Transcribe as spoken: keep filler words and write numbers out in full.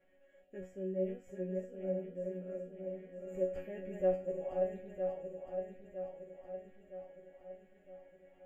Ça se lève, se lève, se lève, se lève. C'est très bizarre, c'est très bizarre, c'est très bizarre, c'est très bizarre.